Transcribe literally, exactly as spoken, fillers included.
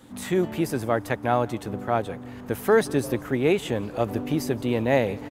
two pieces of our technology to the project. The first is the creation of the piece of D N A